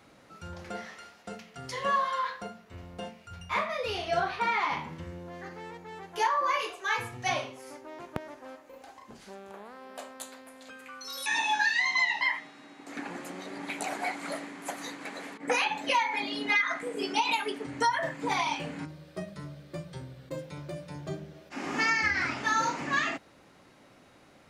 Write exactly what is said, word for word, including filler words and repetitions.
Ta-da! Emily, your hair! Go away, it's my space! Thank you, Emily, now because we made it, we can both play!